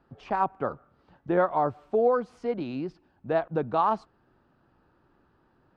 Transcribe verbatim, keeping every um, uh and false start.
chapter. There are four cities that the gospel